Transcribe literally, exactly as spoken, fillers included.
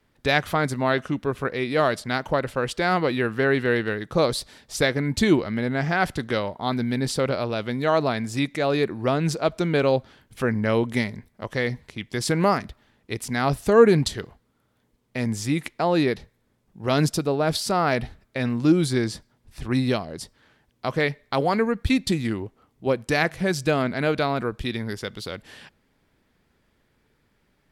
Dak finds Amari Cooper for eight yards. Not quite a first down, but you're very, very, very close. Second and two, a minute and a half to go on the Minnesota eleven-yard line. Zeke Elliott runs up the middle for no gain. Okay, keep this in mind. It's now third and two, and Zeke Elliott runs to the left side and loses three yards. Okay, I want to repeat to you what Dak has done. I know I'm not repeating this episode.